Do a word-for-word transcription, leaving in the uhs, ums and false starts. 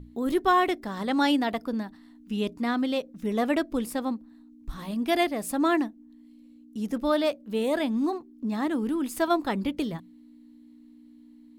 ഒരുപാട് കാലമായി നടക്കുന്ന വിയറ്റ്നാമിലെ വിളവെടുപ്പ് ഉത്സവം ഭയങ്കര രസമാണ്. ഇതുപോലെ വേറെങ്ങും ഞാൻ ഒരു ഉത്സവം കണ്ടിട്ടില്ല.